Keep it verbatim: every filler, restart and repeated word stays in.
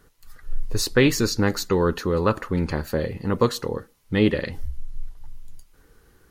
The space is next door to a left-wing cafe and a bookstore, Mayday.